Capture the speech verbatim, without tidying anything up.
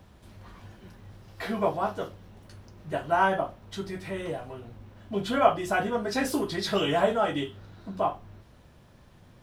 คือแบบว่าจะอยากได้แบบชุดเท่ๆอ่ะมึงมึงช่วยแบบดีไซน์ที่มันไม่ใช่สูทเฉยๆให้หน่อยดิแบบ